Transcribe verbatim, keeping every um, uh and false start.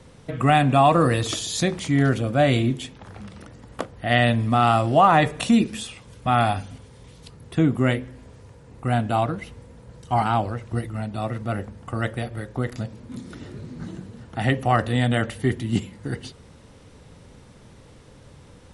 Granddaughter is six years of age, and my wife keeps my two great granddaughters, or ours, great granddaughters. Better correct that very quickly. I hate for it to end after fifty years.